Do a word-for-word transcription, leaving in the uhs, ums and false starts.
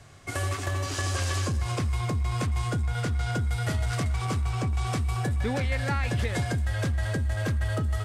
Do what you like it.